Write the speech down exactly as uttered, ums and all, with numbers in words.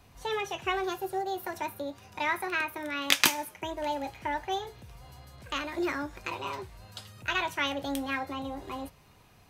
Shamewash, your curl enhancing smoothie is so trusty. But I also have some of my curls creme brulee with curl cream. I don't know. I don't know. I gotta try everything now with my new, my new